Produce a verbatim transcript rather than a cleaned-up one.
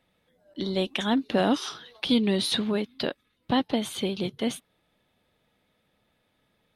Les grimpeurs qui ne souhaitent pas passer les tests